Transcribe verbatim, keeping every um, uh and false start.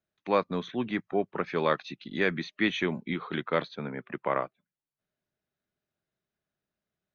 бесплатные услуги по профилактике и обеспечим их лекарственными препаратами.